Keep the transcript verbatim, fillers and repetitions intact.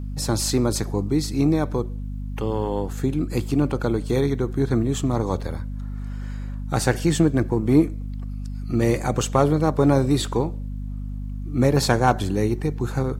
σαν σήμα της εκπομπής είναι από το φιλμ Εκείνο το καλοκαίρι, για το οποίο θα μιλήσουμε αργότερα. Ας αρχίσουμε την εκπομπή με αποσπάσματα από ένα δίσκο, Μέρες Αγάπης λέγεται, που είχα